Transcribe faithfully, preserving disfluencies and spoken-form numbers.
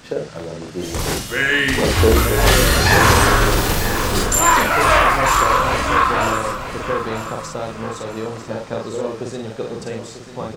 Prefer being offside more so the always have counts as well because then you've got the teams playing.